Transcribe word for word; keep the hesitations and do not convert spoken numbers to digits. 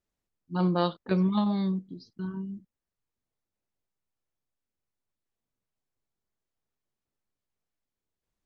L'embarquement, tout ça.